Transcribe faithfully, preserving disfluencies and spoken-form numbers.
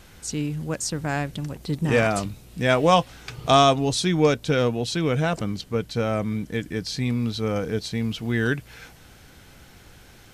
see what survived and what did not. Yeah, yeah. Well, uh, we'll see what uh, we'll see what happens, but um, it, it seems uh, it seems weird.